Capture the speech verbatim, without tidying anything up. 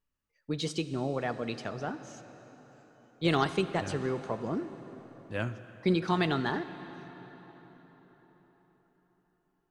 We just ignore what our body tells us. You know, I think that's yeah. a real problem. Yeah. Can you comment on that?